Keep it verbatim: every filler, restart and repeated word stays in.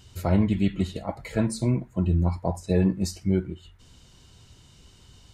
Feingewebliche Abgrenzung von den Nachbarzellen ist möglich.